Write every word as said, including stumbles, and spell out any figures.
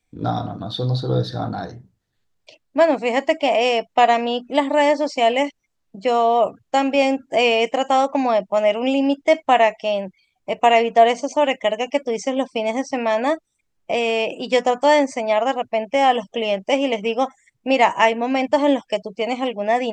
No, no, no, eso no se lo deseo a nadie. Bueno, fíjate que eh, para mí las redes sociales, yo también eh, he tratado como de poner un límite para que, eh, para evitar esa sobrecarga que tú dices los fines de semana. Eh, y yo trato de enseñar de repente a los clientes y les digo, mira, hay momentos en los que tú tienes alguna